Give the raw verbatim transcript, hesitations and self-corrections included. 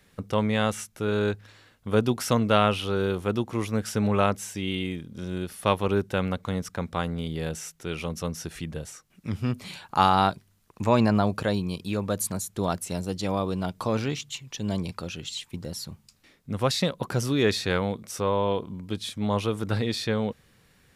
Natomiast y, według sondaży, według różnych symulacji y, faworytem na koniec kampanii jest rządzący Fidesz. Mhm. A wojna na Ukrainie i obecna sytuacja zadziałały na korzyść czy na niekorzyść Fideszu? No właśnie okazuje się, co być może wydaje się